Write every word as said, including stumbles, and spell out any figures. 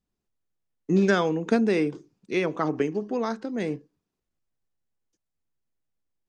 Não, nunca andei. E é um carro bem popular também.